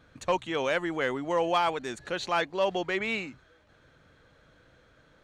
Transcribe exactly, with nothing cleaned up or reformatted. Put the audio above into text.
Tokyo, everywhere. We worldwide with this. Kush Life Global, baby.